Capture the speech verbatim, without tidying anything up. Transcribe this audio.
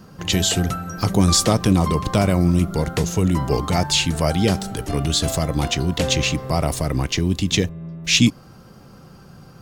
Succesul a constat în adoptarea unui portofoliu bogat și variat de produse farmaceutice și parafarmaceutice și